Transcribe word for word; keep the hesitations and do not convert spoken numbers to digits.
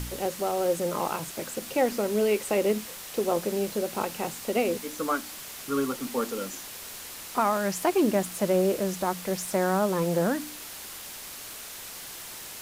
as well as in all aspects of care. So I'm really excited to welcome you to the podcast today. Thanks so much. Really looking forward to this. Our second guest today is Doctor Sarah Langer.